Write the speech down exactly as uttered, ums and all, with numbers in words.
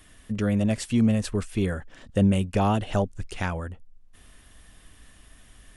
during the next few minutes were fear, then may God help the coward.